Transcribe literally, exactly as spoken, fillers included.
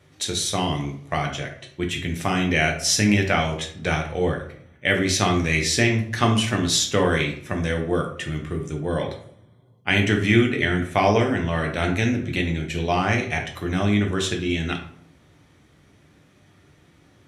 to Song project, which you can find at sing it out dot org. Every song they sing comes from a story from their work to improve the world. I interviewed Aaron Fowler and Laura Duncan at the beginning of July at Cornell University in